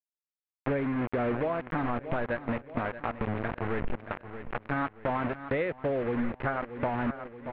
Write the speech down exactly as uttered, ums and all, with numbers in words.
When you go, why can't I play that next note up in the upper region? I can't find it. Therefore, when you can't find